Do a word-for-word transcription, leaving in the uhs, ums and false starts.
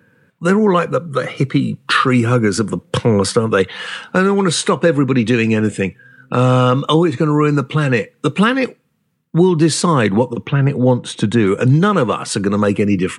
They're all like the, the hippie tree huggers of the past, aren't they? And they want to stop everybody doing anything. Um, oh, it's going to ruin the planet. The planet will decide what the planet wants to do, and none of us are going to make any difference.